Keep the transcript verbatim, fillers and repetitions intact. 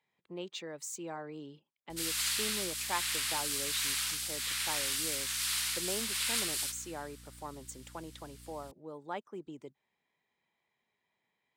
nature of C R E, and the extremely attractive valuations compared to prior years, the main determinant of C R E performance in twenty twenty-four will likely be the